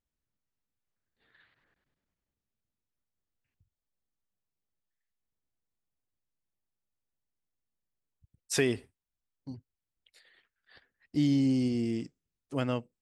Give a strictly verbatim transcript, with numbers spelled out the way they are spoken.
Sí. Y bueno,